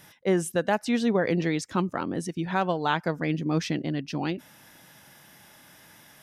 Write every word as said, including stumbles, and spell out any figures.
is that that's usually where injuries come from, is if you have a lack of range of motion in a joint.